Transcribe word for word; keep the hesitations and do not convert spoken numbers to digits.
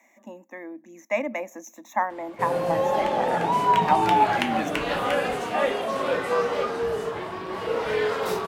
Working through these databases to determine how to merge data. How many changes